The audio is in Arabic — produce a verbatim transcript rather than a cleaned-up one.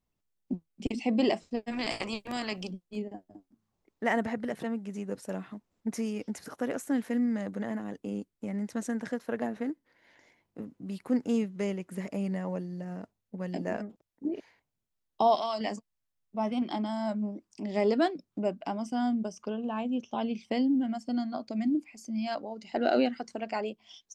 انتي بتحبي الافلام القديمه ولا الجديده؟ لا انا بحب الافلام الجديده بصراحه. انتي انتي بتختاري اصلا الفيلم بناء على ايه؟ يعني انت مثلا داخله تتفرجي على الفيلم، بيكون ايه في بالك؟ زهقانه ولا ولا اه اه لا. بعدين انا غالبا ببقى مثلا بسكرول عادي، يطلع لي الفيلم مثلا لقطه منه، فحس ان هي واو دي حلوه قوي اروح اتفرج عليه.